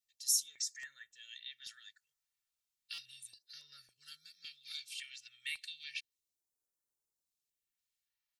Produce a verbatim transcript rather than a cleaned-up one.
to see it expand like that, it was really cool. I love it. I love it. When I met my wife, she was the Make-A-Wish.